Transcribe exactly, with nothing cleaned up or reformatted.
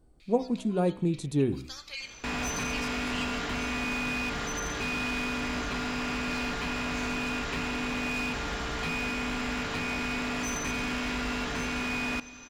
What would you like me to do?